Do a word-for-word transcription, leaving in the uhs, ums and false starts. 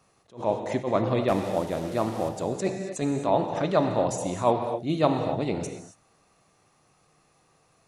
中國決不允許任何人、任何組織、政黨喺任何時候以任何嘅形式